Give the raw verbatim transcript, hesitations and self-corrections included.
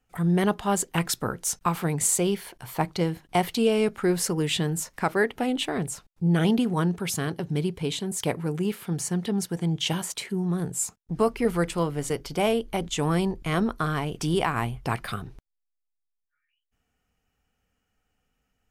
are menopause experts offering safe, effective, F D A-approved solutions covered by insurance. ninety-one percent of Midi patients get relief from symptoms within just two months. Book your virtual visit today at join midi dot com.